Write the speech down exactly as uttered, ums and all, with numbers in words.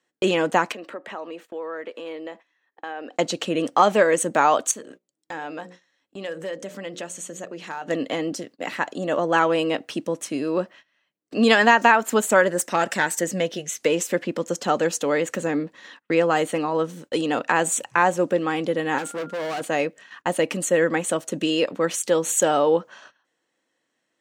you know, that can propel me forward in um, educating others about, um, you know, the different injustices that we have, and, and ha- you know, allowing people to, you know, and that that's what started this podcast, is making space for people to tell their stories, because I'm realizing all of, you know, as as open-minded and as liberal as I as I consider myself to be, we're still so